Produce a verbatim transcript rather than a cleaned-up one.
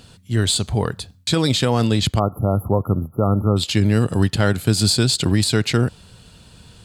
your support. Chilling Show Unleashed podcast welcomes John Droz Junior, a retired physicist, a researcher,